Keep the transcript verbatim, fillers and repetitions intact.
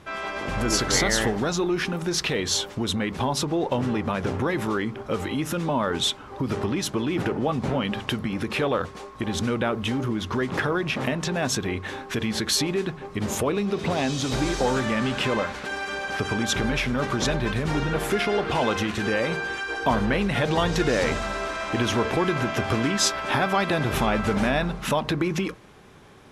The successful resolution of this case was made possible only by the bravery of Ethan Mars, who the police believed at one point to be the killer. It is no doubt due to his great courage and tenacity that he succeeded in foiling the plans of the Origami Killer. The police commissioner presented him with an official apology today. Our main headline today: it is reported that the police have identified the man thought to be the